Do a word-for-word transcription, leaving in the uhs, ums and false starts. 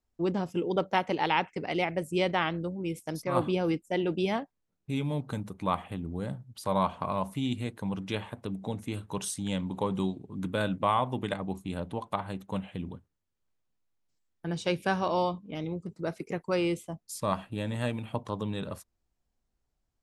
نزودها في الأوضة بتاعة الألعاب تبقى لعبة زيادة عندهم يستمتعوا صح. بيها ويتسلوا بيها. هي ممكن تطلع حلوة بصراحة. اه في هيك مرجع حتى بكون فيها كرسيين بقعدوا قبال بعض وبيلعبوا فيها، اتوقع هاي تكون حلوة. أنا شايفاها اه يعني ممكن تبقى فكرة كويسة. صح، يعني هاي بنحطها ضمن الأفكار.